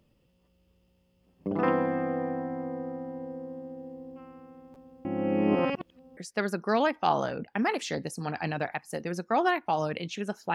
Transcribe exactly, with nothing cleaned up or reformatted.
There was a girl I followed. I might have shared this in one another episode. There was a girl that I followed, and she was a flight